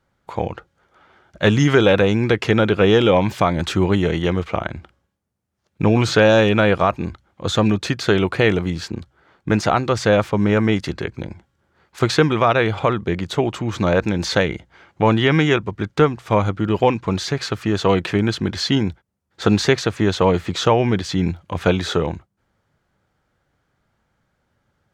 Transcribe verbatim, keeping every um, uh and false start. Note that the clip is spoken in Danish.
Kort. Alligevel er der ingen, der kender det reelle omfang af tyverier i hjemmeplejen. Nogle sager ender i retten, og som notitser i lokalavisen, mens andre sager får mere mediedækning. For eksempel var der i Holbæk i to tusind og atten en sag, hvor en hjemmehjælper blev dømt for at have byttet rundt på en seksogfirs-årig kvindes medicin, så den seksogfirs-årige fik sovemedicin og faldt i søvn.